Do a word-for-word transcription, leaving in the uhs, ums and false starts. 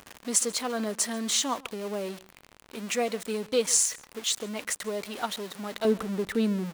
Mister Challoner turned sharply away, in dread of the abyss which the next word he uttered might open between them.